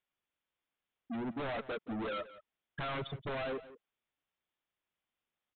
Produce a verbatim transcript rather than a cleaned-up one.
you realize that the uh, power supply